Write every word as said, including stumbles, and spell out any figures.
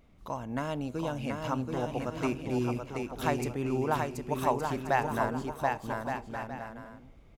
ก่อนหน้านี้ก็ยังเห็นทำตัวปกติดีใครจะไปรู้ล่ะว่าเขาคิดแบบนั้นแบบนั้น